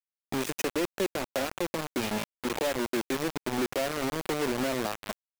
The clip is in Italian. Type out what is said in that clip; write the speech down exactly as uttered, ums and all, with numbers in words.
Il sacerdote contratto contiene, il quale ha il desiderio di pubblicare un unico volume all'anno.